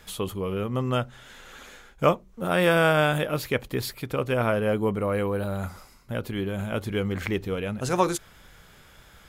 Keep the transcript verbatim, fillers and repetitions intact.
Så skal vi, men ja, jeg, jeg er skeptisk til at det her går bra i år. Jeg tror, jeg tror jeg vil slite i år igjen. Jeg skal faktisk